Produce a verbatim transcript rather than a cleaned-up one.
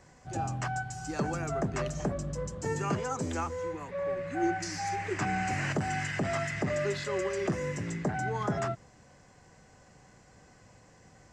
Yo, yeah, whatever, bitch. Johnny, I'll knock you out cold. You will be too. Official wave one.